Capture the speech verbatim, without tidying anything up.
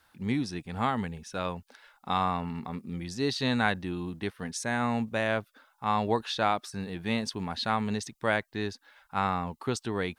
music and harmony. So um, I'm a musician. I do different sound bath uh, workshops and events with my shamanistic practice, uh, crystal ray